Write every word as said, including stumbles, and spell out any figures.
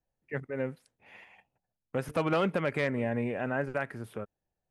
جنب نفسي. بس طب لو انت مكاني، يعني انا عايز اعكس السؤال.